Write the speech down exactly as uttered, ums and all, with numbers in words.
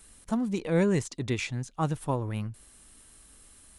Some of the earliest editions are the following.